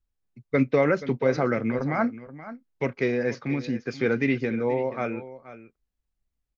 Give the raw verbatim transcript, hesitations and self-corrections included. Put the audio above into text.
Cuando tú hablas, tú puedes hablar normal, porque es como si te estuvieras dirigiendo al,